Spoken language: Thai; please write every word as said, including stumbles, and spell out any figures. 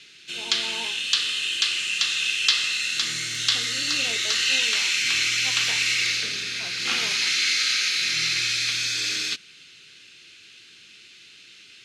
ฉันไม่มีอะไรจะพูดหรอกนอกจากขอโทษ